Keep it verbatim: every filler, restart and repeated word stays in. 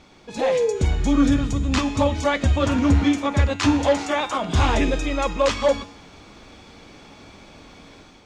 Voodoo hitters with the new cold track, and for the new beef, I got a two oh strap. I'm high in the fiend, I blow coke.